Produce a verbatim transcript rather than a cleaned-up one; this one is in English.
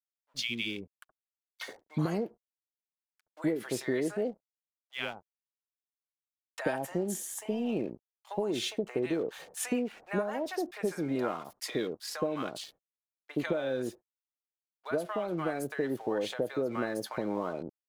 G D. What? Wait, Wait for, for seriously? seriously? Yeah. That's, That's insane. insane. Holy shit, they do. See, now that just pisses me off, too, so much. Because West Brom is minus thirty-four, Sheffield's minus twenty-one.